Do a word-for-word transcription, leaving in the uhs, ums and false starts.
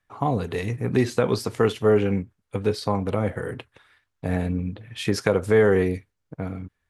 Holiday. At least that was the first version of this song that I heard. And she's got a very uh,